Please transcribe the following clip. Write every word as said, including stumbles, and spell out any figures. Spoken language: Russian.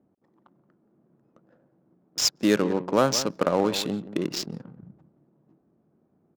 С первого класса про осень песни.